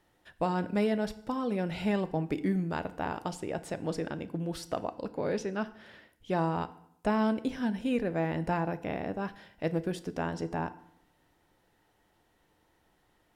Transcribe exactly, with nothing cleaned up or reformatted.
vaan meidän olisi paljon helpompi ymmärtää asiat semmosina niin kuin mustavalkoisina. Ja tää on ihan hirveän tärkeää, että me pystytään sitä